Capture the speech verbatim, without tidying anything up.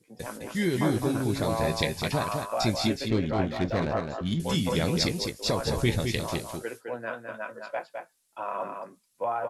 月路公路上的检查站近期就已经实现了一地两检，效果非常显著。Um, but